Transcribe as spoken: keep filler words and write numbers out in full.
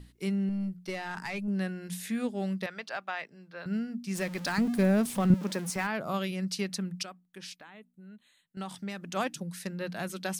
in der eigenen Führung der Mitarbeitenden dieser Gedanke von potenzialorientiertem Job gestalten noch mehr Bedeutung findet. Also dass